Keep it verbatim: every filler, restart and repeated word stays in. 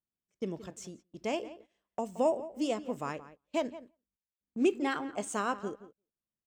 demokrati i dag, og hvor vi er på vej hen. Mit navn er Sara Peder.